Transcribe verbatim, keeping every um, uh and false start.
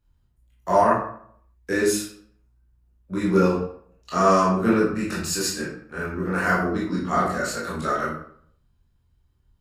are, is, we will. Um, we're going to be consistent, and we're going to have a weekly podcast that comes out every